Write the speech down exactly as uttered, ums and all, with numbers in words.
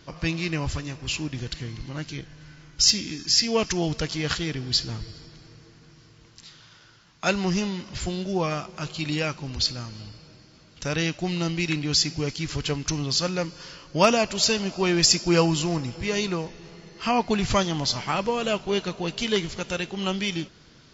pengine wafanya kusudi katika hilo, manake si si watu wautakia khairi Uislamu. Almuhim, fungua akili yako Muislamu. Tarehe kumi na mbili ndio siku ya kifo cha Mtume sallam, wala tusemi kuwa iwe siku ya huzuni. Pia hilo hawakulifanya masahaba wala kuweka kwa kile ikifika tarehe kumi na mbili